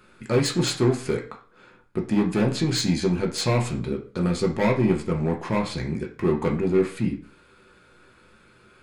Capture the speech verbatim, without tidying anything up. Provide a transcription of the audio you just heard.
The ice was still thick, but the advancing season had softened it, and as a body of them were crossing, it broke under their feet.